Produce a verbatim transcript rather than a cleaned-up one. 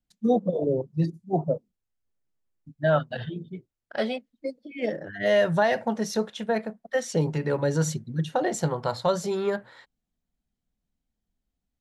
Desculpa, amor, desculpa. Não, a gente, a gente tem que. É, vai acontecer o que tiver que acontecer, entendeu? Mas assim, como eu te falei, você não tá sozinha.